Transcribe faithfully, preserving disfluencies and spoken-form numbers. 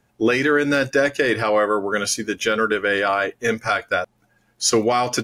Later in that decade, however, we're going to see the generative A I impact that. So while today